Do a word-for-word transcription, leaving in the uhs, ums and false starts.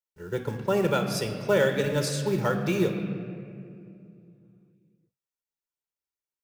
to complain about Saint Clair getting a sweetheart deal.